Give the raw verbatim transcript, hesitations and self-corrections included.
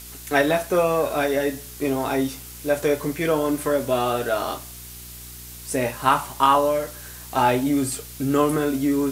I left the I, I you know I left the computer on for about uh, say half hour. I used normal use